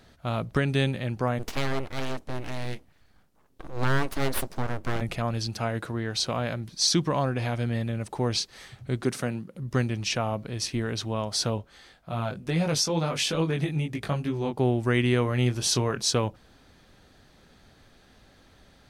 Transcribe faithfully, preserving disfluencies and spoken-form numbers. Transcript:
Uh, Brendan and Brian Callen. I have been a long-time supporter of Brian Callen his entire career, so I am super honored to have him in. And, of course, a good friend, Brendan Schaub, is here as well. So uh, they had a sold-out show. They didn't need to come do local radio or any of the sort. So